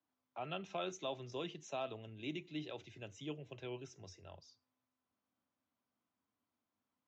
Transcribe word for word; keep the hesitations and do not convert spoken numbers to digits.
Andernfalls laufen solche Zahlungen lediglich auf die Finanzierung von Terrorismus hinaus.